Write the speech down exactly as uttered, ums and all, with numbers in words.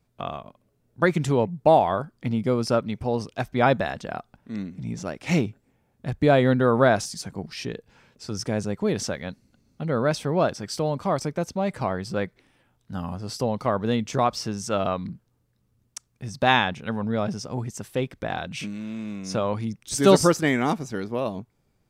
uh, break into a bar, and he goes up and he pulls an F B I badge out. Mm. And he's like, hey, F B I, you're under arrest. He's like, oh, shit. So this guy's like, wait a second. Under arrest for what? It's like, stolen car. It's like, that's my car. He's like, no, it's a stolen car. But then he drops his um, his badge, and everyone realizes, oh, it's a fake badge. Mm. So he so still... He's impersonating an officer as well.